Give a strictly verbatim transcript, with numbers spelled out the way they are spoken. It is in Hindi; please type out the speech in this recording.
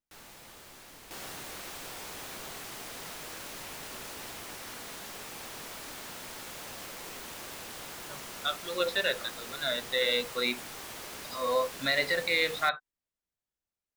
आप लोगों से रहता है तो ना ऐसे कोई मैनेजर के साथ